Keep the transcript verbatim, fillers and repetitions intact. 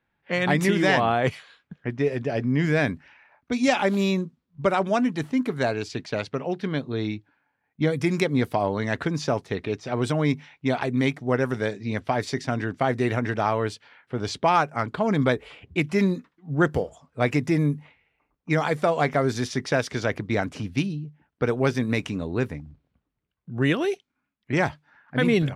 I knew then. I did. I knew then. But yeah, I mean, but I wanted to think of that as success. But ultimately, you know, it didn't get me a following. I couldn't sell tickets. I was only, you know, I'd make whatever the, you know, five, six hundred, five to eight hundred dollars for the spot on Conan, but it didn't ripple. Like it didn't, you know, I felt like I was a success because I could be on T V, but it wasn't making a living. Really? Yeah. I mean, I mean